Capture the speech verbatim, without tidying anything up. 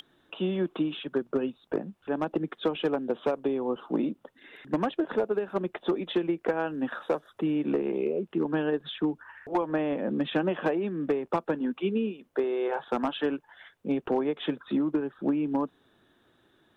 קיו יו טי שבבריסבן, למדתי מקצוע של הנדסה ביו-רפואית. ממש בתחילת הדרך המקצועית שלי כאן נחשפתי ל... הייתי אומר איזשהו אירוע משנה חיים בפאפה ניו גיני, בהשמה של פרויקט של ציוד רפואי מאוד